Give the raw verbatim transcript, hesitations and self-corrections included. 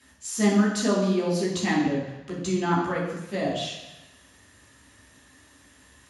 Simmer till the eels are tender, but do not break the fish.